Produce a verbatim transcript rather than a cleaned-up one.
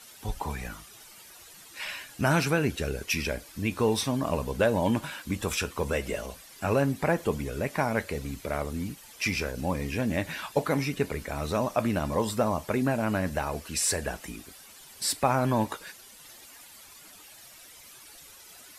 pokoja. Náš veliteľ, čiže Nicholson alebo Delon, by to všetko vedel. A len preto by lekárke výpravy, čiže mojej žene, okamžite prikázal, aby nám rozdala primerané dávky sedatív. Spánok